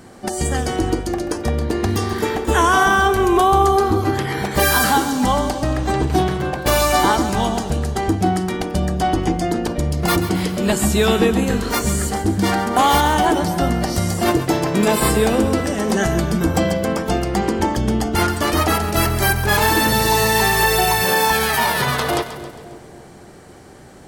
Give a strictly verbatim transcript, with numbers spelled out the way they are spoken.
Amor, amor, amor, nació de Dios para los dos, nació del alma.